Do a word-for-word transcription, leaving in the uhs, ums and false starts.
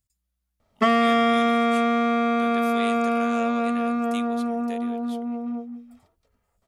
donde fue enterrado en el antiguo cementerio del sur.